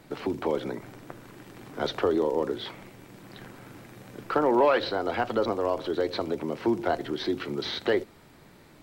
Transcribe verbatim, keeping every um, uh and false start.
The food poisoning, as per your orders. Colonel Royce and a half a dozen other officers ate something from a food package received from the state.